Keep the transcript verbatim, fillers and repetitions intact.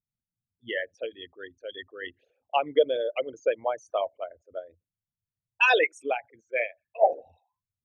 Yeah, totally agree, totally agree. I'm gonna I'm gonna say my star player today, Alex Lacazette. Oh.